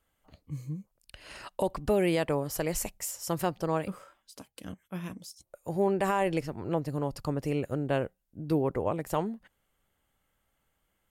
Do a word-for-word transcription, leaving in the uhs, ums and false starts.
Mm. Och börjar då sälja sex som femton-åring. Usch, stackarn, vad hemskt. Hon, det här är liksom någonting hon återkommer till under då och då liksom.